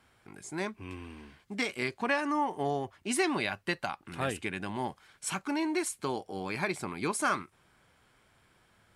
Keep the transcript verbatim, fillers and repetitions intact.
んですね。うん、で、これあの以前もやってたんですけれども、はい、昨年ですとやはりその予算